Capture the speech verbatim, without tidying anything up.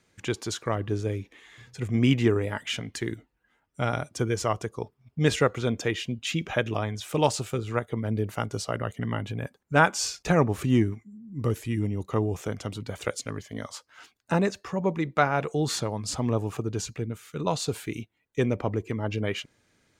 just described as a sort of media reaction to uh, to this article. Misrepresentation, cheap headlines, philosophers recommend infanticide, I can imagine it. That's terrible for you, both you and your co-author, in terms of death threats and everything else. And it's probably bad also on some level for the discipline of philosophy in the public imagination.